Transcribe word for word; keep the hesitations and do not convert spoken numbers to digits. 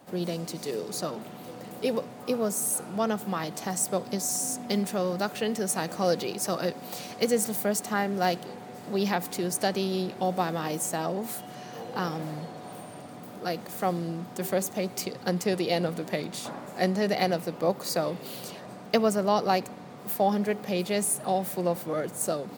reading to do. So it it was one of my textbook is Introduction to Psychology. So it, it is the first time like we have to study all by myself, um, like from the first page to until the end of the page, until the end of the book. So it was a lot, like four hundred pages, all full of words. So